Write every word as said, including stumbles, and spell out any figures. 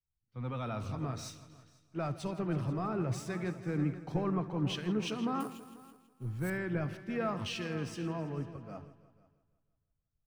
אתה מדבר על עזה. חמאס. לעצור את המלחמה, לסגת מכל מקום שהיינו שם, ולהבטיח שסינואר לא ייפגע.